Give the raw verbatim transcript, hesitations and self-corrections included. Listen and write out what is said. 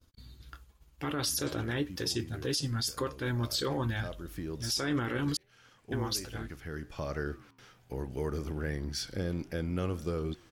Pärast seda näitasid nad esimest korda emotsioone ja saime rõõmsalt temast rääkida. Or Lord of the Rings, and, and none of those